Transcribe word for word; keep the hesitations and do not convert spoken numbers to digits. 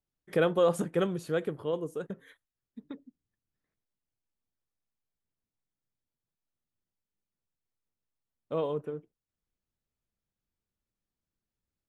الكلام ده اصلا كلام مش راكب خالص. اه اه تمام.